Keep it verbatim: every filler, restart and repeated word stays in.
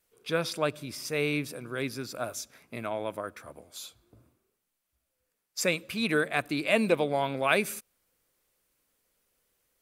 just like he saves and raises us in all of our troubles. Saint Peter, at the end of a long life,